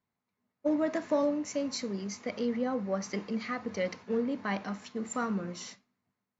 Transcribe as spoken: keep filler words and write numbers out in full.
Over the following centuries, the area was then inhabited only by a few farmers.